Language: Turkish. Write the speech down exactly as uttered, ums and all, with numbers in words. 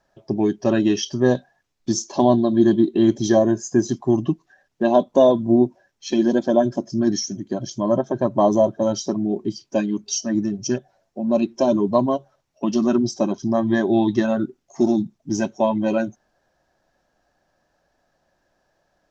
boyutlara geçti ve biz tam anlamıyla bir e-ticaret sitesi kurduk ve hatta bu şeylere falan katılmayı düşündük, yarışmalara. Fakat bazı arkadaşlarım o ekipten yurt dışına gidince onlar iptal oldu ama hocalarımız tarafından ve o genel kurul bize puan veren